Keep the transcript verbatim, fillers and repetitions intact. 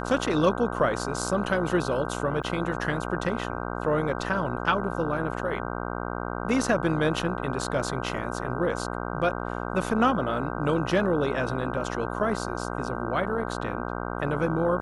Such a local crisis sometimes results from a change of transportation, throwing a town out of the line of trade. These have been mentioned in discussing chance and risk, but the phenomenon, known generally as an industrial crisis, is of wider extent and of a more